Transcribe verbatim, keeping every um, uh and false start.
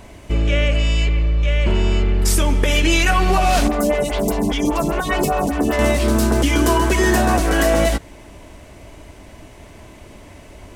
So baby, don't worry, you are my only, you won't be lonely.